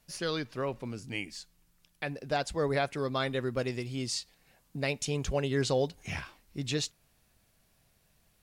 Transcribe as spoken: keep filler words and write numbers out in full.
necessarily throw from his knees. And that's where we have to remind everybody that he's nineteen, twenty years old. Yeah. He just